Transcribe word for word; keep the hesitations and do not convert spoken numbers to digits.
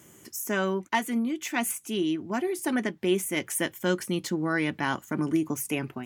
So as a new trustee, what are some of the basics that folks need to worry about from a legal standpoint?